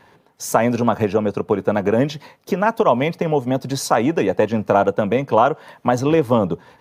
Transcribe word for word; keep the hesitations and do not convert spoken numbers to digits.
saindo de uma região metropolitana grande, que naturalmente tem movimento de saída e até de entrada também, claro, mas levando